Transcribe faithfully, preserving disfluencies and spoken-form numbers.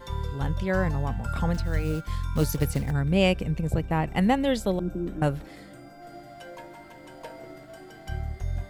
lengthier and a lot more commentary. Most of it's in Aramaic and things like that. And then there's the of